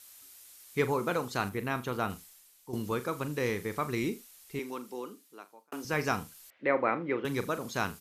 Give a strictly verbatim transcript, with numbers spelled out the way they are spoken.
Hiệp hội Bất động sản Việt Nam cho rằng, cùng với các vấn đề về pháp lý, thì nguồn vốn là khó khăn dai dẳng, đeo bám nhiều doanh nghiệp bất động sản